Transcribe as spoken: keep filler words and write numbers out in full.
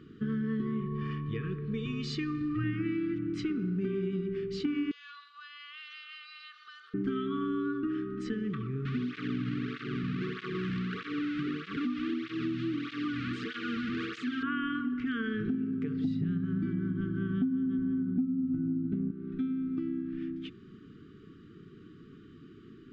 อยากมีชีวิตที่มีชีวิตตอนเธออยู่เธอสำคัญกับฉัน